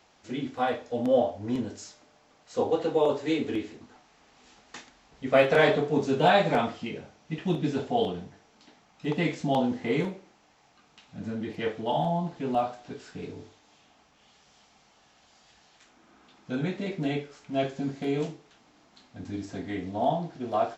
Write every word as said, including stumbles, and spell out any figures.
three, five or more minutes. So what about wave briefing? If I try to put the diagram here, it would be the following. We take small inhale, and then we have long, relaxed exhale. Then we take next, next inhale, and there is again long, relaxed